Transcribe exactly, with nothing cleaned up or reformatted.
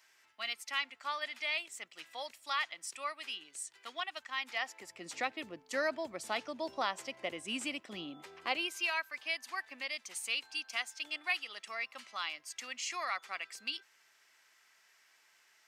When it's time to call it a day, simply fold flat and store with ease. The one-of-a-kind desk is constructed with durable, recyclable plastic that is easy to clean. At E C R for Kids, we're committed to safety, testing, and regulatory compliance to ensure our products meet